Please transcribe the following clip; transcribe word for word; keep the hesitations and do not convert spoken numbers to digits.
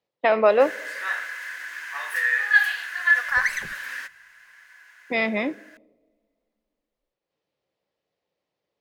হ্যাঁ বলো। হুম হুম।